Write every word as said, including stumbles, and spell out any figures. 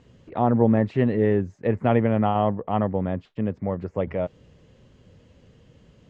honorable mention is, it's not even an honor, honorable mention. It's more of just like a